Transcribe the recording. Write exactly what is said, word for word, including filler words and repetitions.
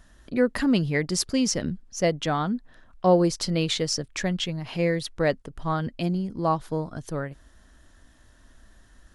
"Your coming here displease him," said John, always tenacious of trenching a hair's breadth upon any lawful authority.